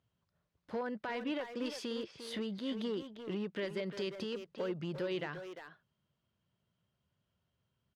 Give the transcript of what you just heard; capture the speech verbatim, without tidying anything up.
Phone ꯄꯥꯏꯕꯤꯔꯛꯂꯤꯁꯤ ꯁ꯭ꯋꯤꯒꯤꯒꯤ representative ꯑꯣꯏꯕꯤꯗꯣꯏꯔꯥ?